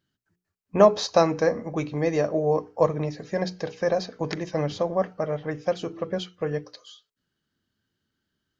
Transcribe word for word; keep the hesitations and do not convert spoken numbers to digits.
No obstante, Wikimedia u organizaciones terceras utilizan el software para realizar sus propios proyectos.